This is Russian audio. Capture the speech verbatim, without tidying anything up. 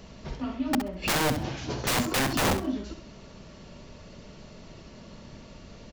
Фильм «Константин».